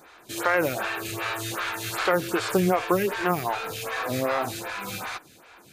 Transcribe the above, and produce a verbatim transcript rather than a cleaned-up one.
try to start this thing up right now. Uh,